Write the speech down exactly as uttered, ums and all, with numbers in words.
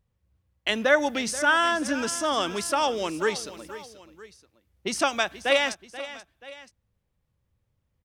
And there will be signs in the sun. We saw one recently. He's talking about, they asked, they asked